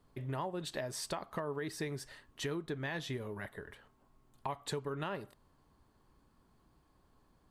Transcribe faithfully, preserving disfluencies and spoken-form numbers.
acknowledged as Stock Car Racing's Joe DiMaggio record. October ninth,